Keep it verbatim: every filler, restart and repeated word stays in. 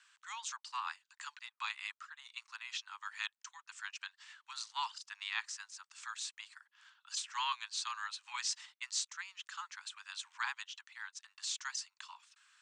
Girl's reply, accompanied by a pretty inclination of her head toward the Frenchman, was lost in the accents of the first speaker, a strong and sonorous voice in strange contrast with his ravaged appearance and distressing cough.